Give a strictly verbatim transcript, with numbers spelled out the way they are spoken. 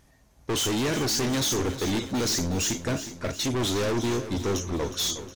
Poseía reseñas sobre películas y música, archivos de audio y dos blogs.